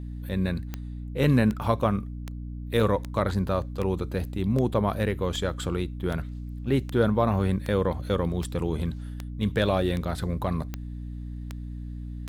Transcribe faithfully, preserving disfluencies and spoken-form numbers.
ennen, ennen Hakan eurokarsintaotteluita tehtiin muutama erikoisjakso liittyen, liittyen vanhoihin euro, euromuisteluihin niin pelaajien kanssa kuin kannattajien.